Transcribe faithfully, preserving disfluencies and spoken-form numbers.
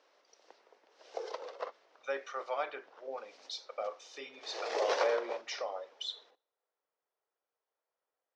They provided warnings about thieves and barbarian tribes.